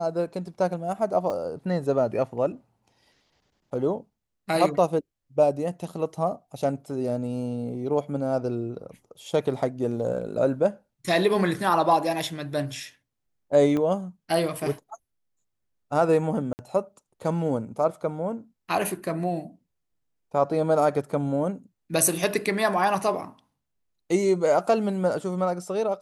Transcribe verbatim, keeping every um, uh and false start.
هذا كنت بتاكل مع أحد أف... اثنين زبادي أفضل. حلو. ايوه. تحطها في البادية، تخلطها عشان ت... يعني يروح من هذا ال- الشكل حق ال- العلبة. تقلبهم الاثنين على بعض يعني عشان ما تبانش. أيوة. ايوه فاهم. وت... هذا مهمة، تحط كمون، تعرف كمون؟ عارف الكمون. تعطيه ملعقة كمون. بس بتحط كميه معينه طبعا. اي، اقل من مل... اشوف الملعقة الصغيرة